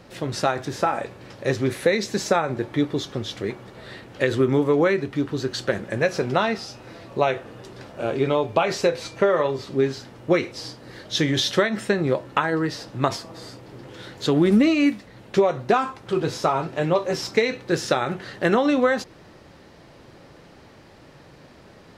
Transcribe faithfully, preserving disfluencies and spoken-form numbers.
from side to side. As we face the sun, the pupils constrict. As we move away, the pupils expand. And that's a nice, like, uh, you know, biceps curls with weights. So you strengthen your iris muscles. So we need to adapt to the sun and not escape the sun and only wear